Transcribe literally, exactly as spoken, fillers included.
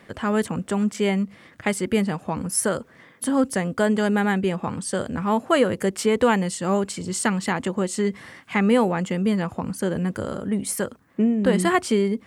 它会从中间开始变成黄色，之后整根就会慢慢变黄色，然后会有一个阶段的时候，其实上下就会是还没有完全变成黄色的那个绿色。嗯，对，所以它其实